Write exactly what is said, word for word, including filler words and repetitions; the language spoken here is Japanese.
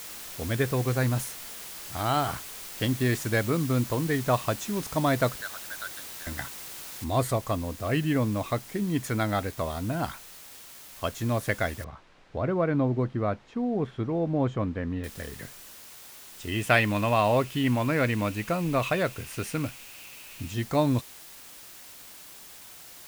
おめでとうございます。ああ、研究室でブンブン飛んでいた蜂を捕まえたくて始めた研究が、まさかの大理論の発見につながるとはな。蜂の世界では我々の動きは超スローモーションで見えている。小さいものは大きいものよりも時間が早く進む。時間